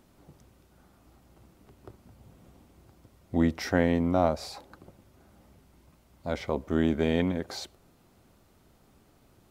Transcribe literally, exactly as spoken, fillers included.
We train thus. I shall breathe in, exp-